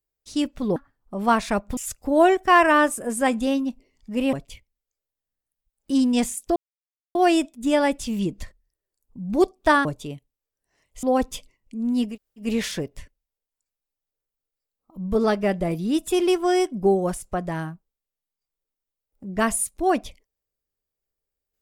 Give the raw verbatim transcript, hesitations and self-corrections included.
тепло ваша плоть, сколько раз за день грешить. И не стоит делать вид, будто плоть не грешит. Благодарите ли вы Господа? Господь